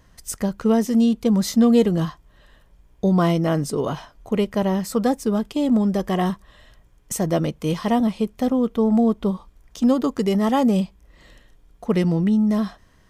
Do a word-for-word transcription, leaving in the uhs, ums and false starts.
二日食わずにいてもしのげるが、お前なんぞはこれから育つ若えもんだから、定めて腹が減ったろうと思うと気の毒でならねえ。これもみんな